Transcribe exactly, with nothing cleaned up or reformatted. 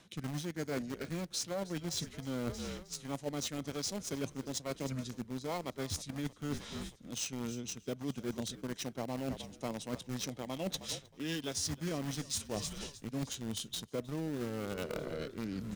qui est le musée Gadagne. Rien que cela, vous voyez, c'est une, c'est une information intéressante, c'est-à-dire que le conservateur du musée des Beaux-Arts n'a pas estimé que ce, ce tableau devait être dans ses collections permanentes, enfin dans son exposition permanente, et l'a cédé à un musée d'histoire. Et donc ce, ce, ce tableau euh,